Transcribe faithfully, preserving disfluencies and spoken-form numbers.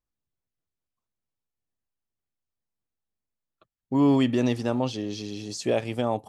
Oui, oui, oui, bien évidemment, j'ai- j'ai- j'y suis arrivé en